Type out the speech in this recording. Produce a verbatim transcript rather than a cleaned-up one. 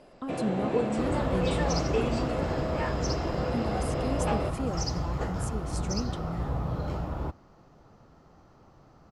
I do not want to and I scarcely feel that I can see a stranger now.